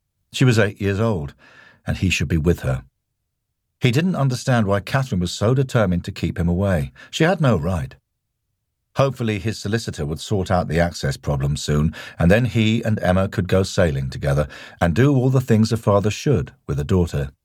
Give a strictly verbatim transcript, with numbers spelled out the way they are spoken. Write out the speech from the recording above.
She was eight years old, and he should be with her. He didn't understand why Catherine was so determined to keep him away. She had no right. Hopefully his solicitor would sort out the access problem soon, and then he and Emma could go sailing together and do all the things a father should with a daughter.